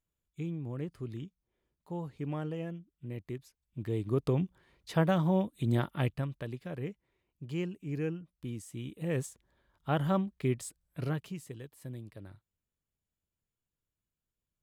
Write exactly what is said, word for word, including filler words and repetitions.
ᱤᱧ ᱢᱚᱬᱮ ᱛᱷᱩᱞᱤ ᱠᱚ ᱦᱤᱢᱟᱞᱟᱭᱟᱱ ᱱᱮᱴᱤᱵᱷᱥ ᱜᱟᱹᱭ ᱜᱚᱛᱚᱢ ᱪᱷᱟᱰᱟ ᱦᱚ ᱤᱧᱟᱜ ᱟᱭᱴᱮᱢ ᱛᱟᱹᱞᱤᱠᱟ ᱨᱮ ᱜᱮᱞ ᱤᱨᱟᱹᱞ ᱯᱤᱹᱥᱤᱹᱮᱥ ᱟᱨᱦᱟᱢ ᱠᱤᱰᱥ ᱨᱟᱠᱷᱤ ᱥᱮᱞᱮᱫ ᱥᱟᱱᱟᱧ ᱠᱟᱱᱟ ᱾